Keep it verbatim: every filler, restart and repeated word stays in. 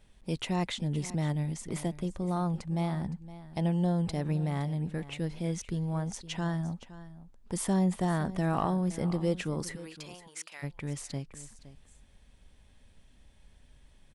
The attraction of these manners is that they belong to man, and are known to every man in virtue of his being once a child. Besides that, there are always individuals who retain these characteristics.